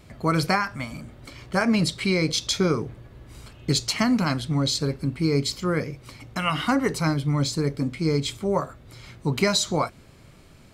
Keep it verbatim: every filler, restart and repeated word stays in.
What does that mean? That means pH two is ten times more acidic than pH three and one hundred times more acidic than pH four. Well, guess what?